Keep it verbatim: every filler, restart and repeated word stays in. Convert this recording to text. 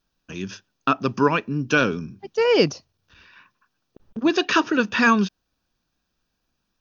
at the Brighton Dome. I did. With a couple of pounds